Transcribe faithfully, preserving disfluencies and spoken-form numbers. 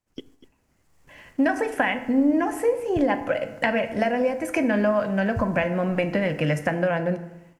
No soy fan, no sé si la... pr- A ver, la realidad es que no lo, no lo compré al momento en el que lo están dorando